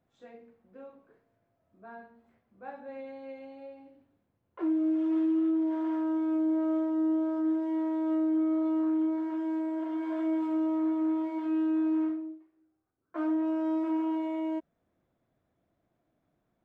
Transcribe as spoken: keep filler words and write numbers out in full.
shake, duck, back, baby.